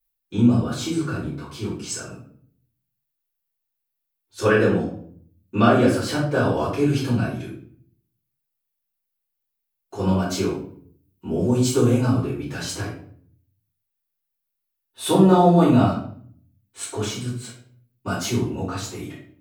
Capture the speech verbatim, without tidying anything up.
今は静かに時を刻む。それでも毎朝シャッターを開ける人がいる。この街をもう一度笑顔で満たしたい。そんな思いが少しずつ街を動かしている。